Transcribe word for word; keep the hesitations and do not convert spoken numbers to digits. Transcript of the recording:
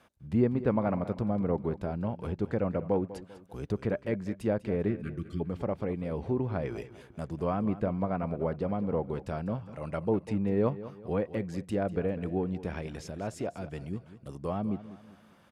Thiĩ mita magana matatũ ma mĩrongo ĩtano ũhĩtũke roundabout kũhĩtũkĩra exit ya kerĩ na ndũkaume barabara-inĩ ya Uhuru Highway, na thutha wa mita magana mũgwanja ma mĩrongo ĩtano roundabout-inĩ ĩyo woe exit ya mbere nĩguo ũnyite Haile Selassie Avenue, na thutha wa mita